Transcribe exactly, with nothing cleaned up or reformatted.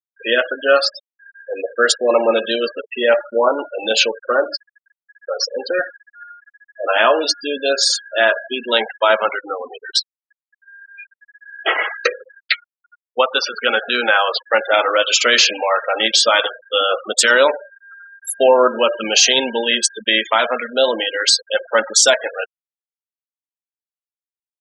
P F adjust. And the first one I'm going to do is the P F one initial print. Press enter. And I always do this at feed length five hundred millimeters. What this is going to do now is print out a registration mark on each side of the material, forward what the machine believes to be five hundred millimeters, and print a second